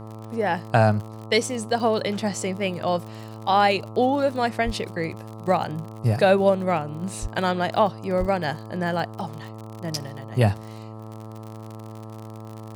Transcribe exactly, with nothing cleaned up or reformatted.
Yeah. Um, this is the whole interesting thing of I, all of my friendship group run, yeah. go on runs. And I'm like, oh, you're a runner. And they're like, oh, no, no, no, no, no, no. Yeah.